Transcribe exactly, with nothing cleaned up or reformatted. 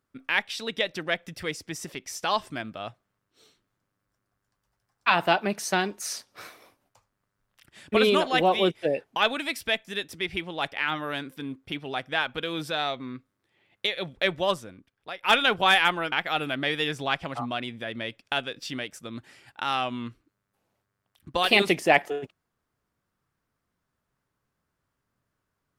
actually get directed to a specific staff member. Ah, that makes sense. But I mean, it's not like what the, was it? I would have expected it to be people like Amaranth and people like that, but it was um, it it wasn't. Like, I don't know why Amaranth. I don't know. Maybe they just like how much oh. money they make uh, that she makes them. Um, but can't was, exactly.